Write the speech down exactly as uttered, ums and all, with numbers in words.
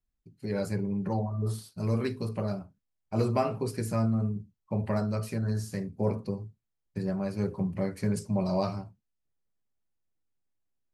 pudiera hacer un robo a los, a los ricos para, a los bancos que estaban comprando acciones en corto. Se llama eso de comprar acciones como a la baja.